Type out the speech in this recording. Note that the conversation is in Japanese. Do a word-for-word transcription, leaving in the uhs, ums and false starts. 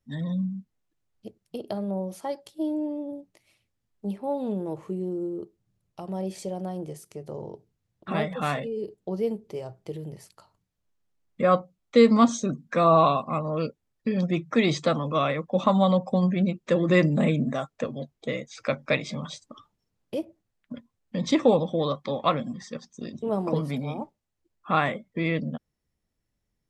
うん。え、え、あの、最近、日本の冬、あまり知らないんですけど、毎はいはい。年おでんってやってるんですか？やってますが、あの、うんびっくりしたのが、横浜のコンビニっておでんないんだって思って、がっかりしました。え、地方の方だとあるんですよ、普通に。今もコンビニ。ですか？はい。冬にな